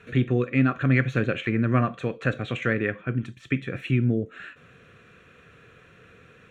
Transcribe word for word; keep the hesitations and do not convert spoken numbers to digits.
people in upcoming episodes, actually, in the run-up to Test Pass Australia. Hoping to speak to a few more